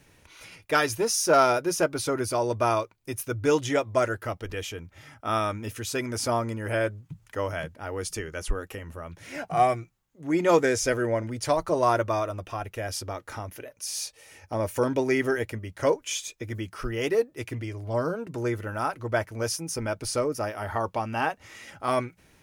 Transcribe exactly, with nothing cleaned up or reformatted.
Guys, this uh, this episode is all about, it's the Build You Up Buttercup edition. Um, if you're singing the song in your head, go ahead. I was too. That's where it came from. Um, we know this, everyone. We talk a lot about on the podcast about confidence. I'm a firm believer it can be coached. It can be created. It can be learned, believe it or not. Go back and listen to some episodes. I, I harp on that. Um,